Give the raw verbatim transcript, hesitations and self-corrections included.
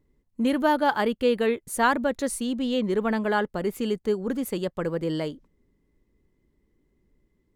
நிர்வாக அறிக்கைகள் சார்பற்ற சிபிஏ நிறுவனங்களால் பரிசீலித்து உறுதி செய்யப்படுவதில்லை.